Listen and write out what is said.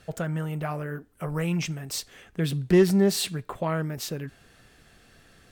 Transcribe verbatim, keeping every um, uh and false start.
multi-million dollar arrangements. There's business requirements that are